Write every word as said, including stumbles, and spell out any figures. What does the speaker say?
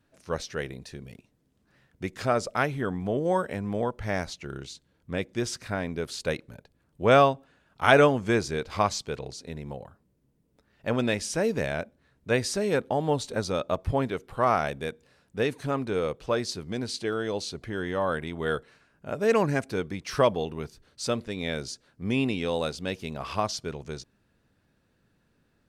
frustrating to me, because I hear more and more pastors make this kind of statement. Well, I don't visit hospitals anymore. And when they say that, they say it almost as a, a point of pride that they've come to a place of ministerial superiority where uh, they don't have to be troubled with something as menial as making a hospital visit.